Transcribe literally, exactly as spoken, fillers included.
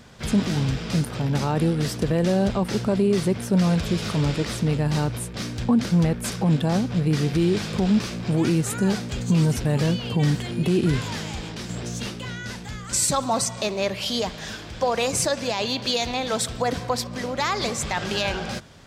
achtzehn Uhr im freien Radio Wüste Welle auf U K W sechsundneunzig Komma sechs Megahertz und im Netz unter w w w punkt wueste Bindestrich welle punkt de. Somos energía, por eso de ahí vienen los cuerpos plurales también.